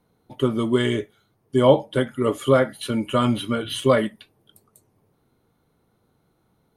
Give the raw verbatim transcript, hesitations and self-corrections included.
to the way the optic reflects and transmits light.